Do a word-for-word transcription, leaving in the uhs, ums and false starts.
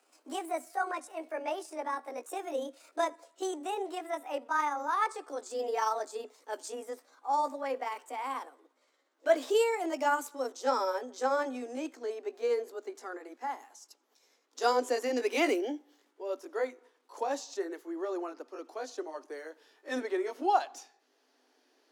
gives us so much information about the nativity, but he then gives us a biological genealogy of Jesus all the way back to Adam. But here in the Gospel of John, John uniquely begins with eternity past. John says, in the beginning, well, it's a great question if we really wanted to put a question mark there. In the beginning of what?